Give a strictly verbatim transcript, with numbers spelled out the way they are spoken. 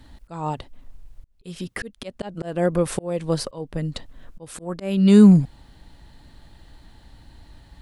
God, if he could get that letter before it was opened, before they knew.